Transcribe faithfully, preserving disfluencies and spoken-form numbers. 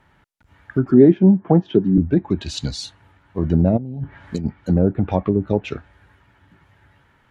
Her creation points to the ubiquitousness of the mammy in American popular culture.